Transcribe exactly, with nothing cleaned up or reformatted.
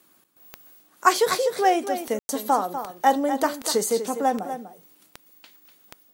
Allwch chi ddweud wrthynt y ffordd er mwyn datrys eu problemau?